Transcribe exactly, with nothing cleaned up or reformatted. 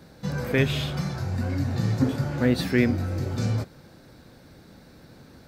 fish, my shrimp.